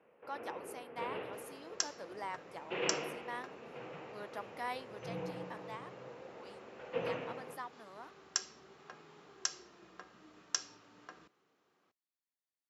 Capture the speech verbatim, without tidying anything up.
Có chậu san đá nhỏ xíu, nó tự làm chậu xi măng, vừa trồng cây vừa trang trí bằng đá bụi nhặt ở bên sông nữa.